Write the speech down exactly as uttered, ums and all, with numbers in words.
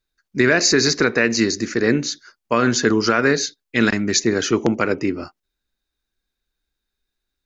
Diverses estratègies diferents poden ser usades en la investigació comparativa.